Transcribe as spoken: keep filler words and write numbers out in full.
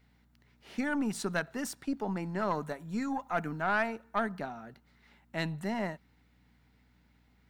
Hear me so that this people may know that you, Adonai, are God, and then